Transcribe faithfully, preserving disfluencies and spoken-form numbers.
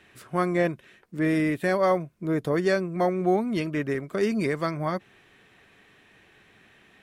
hoan nghênh vì theo ông, người thổ dân mong muốn những địa điểm có ý nghĩa văn hóa.